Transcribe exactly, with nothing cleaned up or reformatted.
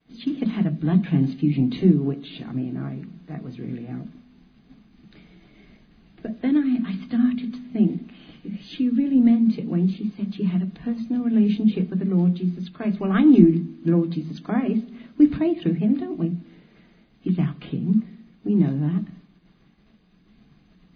She had had a blood transfusion too, which, I mean, I that was really out. But then I, I started to think, she really meant it when she said she had a personal relationship with the Lord Jesus Christ. Well, I knew the Lord Jesus Christ. We pray through him, don't we? He's our King. We know that.